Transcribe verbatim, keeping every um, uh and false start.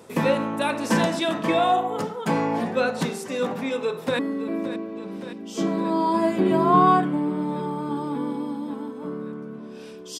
The doctor says you're cured, but you still feel the pain. Shine your light.